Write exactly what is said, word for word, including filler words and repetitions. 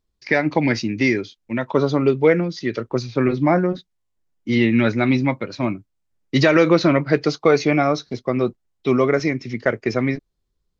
quedan como escindidos. Una cosa son los buenos y otra cosa son los malos y no es la misma persona. Y ya luego son objetos cohesionados, que es cuando tú logras identificar que esa misma